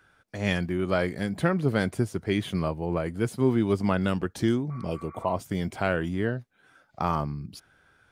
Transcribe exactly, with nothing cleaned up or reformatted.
Man, dude, like in terms of anticipation level, like this movie was my number two, like across the entire year. Um,